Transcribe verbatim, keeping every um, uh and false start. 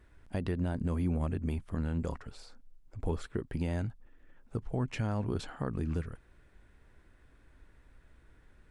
I did not know he wanted me for an adulteress. The postscript began, "The poor child was hardly literate."